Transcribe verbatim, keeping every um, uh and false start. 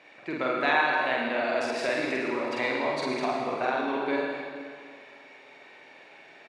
Did about that, and uh, as I said, he did the Royal Tannenbaum, so we talked about that a little bit.